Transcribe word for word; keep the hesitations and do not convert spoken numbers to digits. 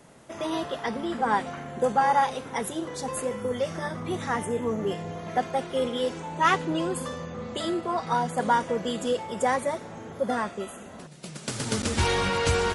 कहते हैं कि अगली बार दोबारा एक अजीम शख्सियत को लेकर फिर हाजिर होंगे। तब तक के लिए फैक्ट न्यूज टीम को और सबा को दीजिए इजाजत। खुदा हाफिज।